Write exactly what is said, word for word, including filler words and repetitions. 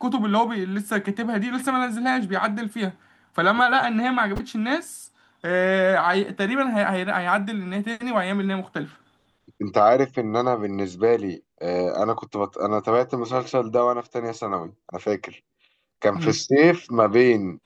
الكتب اللي هو بي لسه كاتبها دي لسه ما نزلهاش، بيعدل فيها. فلما لقى ان هي ما عجبتش الناس، آه عي... تقريبا هي... هي... هيعدل ان هي تاني وهيعمل ان هي مختلفه. انت عارف ان انا بالنسبه لي، آه، انا كنت بت... انا تابعت المسلسل ده وانا في تانية ثانوي، انا فاكر كان في مم. الصيف ما بين